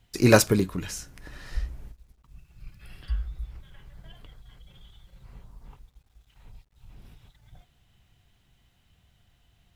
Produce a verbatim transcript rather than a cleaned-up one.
y las películas.